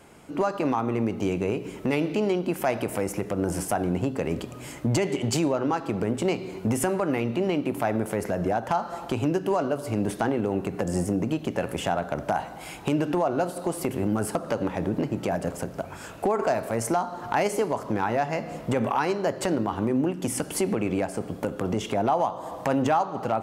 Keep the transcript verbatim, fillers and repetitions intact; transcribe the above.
के मामले में दिए गए उन्नीस सौ पचानवे के फैसले पर नजरसानी नहीं करेगी। जज जी वर्मा की बेंच ने दिसंबर उन्नीस सौ पचानवे में फैसला दिया था कि हिंदुत्व लफ्ज हिंदुस्तानी लोगों की तर्ज जिंदगी की तरफ इशारा करता है। हिंदुत्व लफ्ज को सिर्फ मजहब तक महदूद नहीं किया जा सकता। कोर्ट का यह फैसला ऐसे वक्त में आया है जब आइंदा चंद माह में मुल्क की सबसे बड़ी रियासत उत्तर प्रदेश के अलावा पंजाब, उत्तराखंड